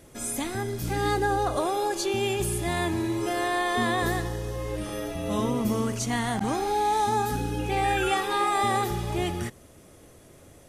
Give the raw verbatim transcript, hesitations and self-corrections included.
サンタのおじさんがおもちゃ持ってやってく